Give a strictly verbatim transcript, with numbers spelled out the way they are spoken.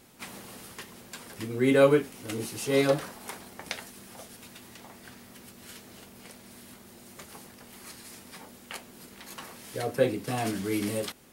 You can read over it, Mister Shale. Y'all take your time in reading it.